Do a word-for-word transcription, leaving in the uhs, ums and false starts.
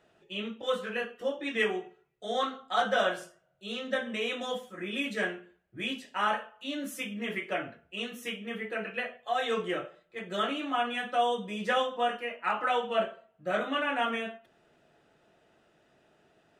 imposed એટલે થોપી દેવું on others in the name of religion which are insignificant. Insignificant એટલે અયોગ્ય કે ઘણી માન્યતાઓ બીજા ઉપર કે આપણા ઉપર ધર્મના નામે